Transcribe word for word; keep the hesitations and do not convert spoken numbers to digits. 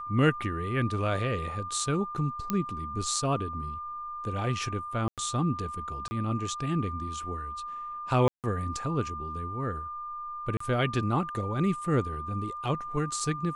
Mercury and De La Haye had so completely besotted me that I should have found some difficulty in understanding these words, however intelligible they were. But if I did not go any further than the outward signification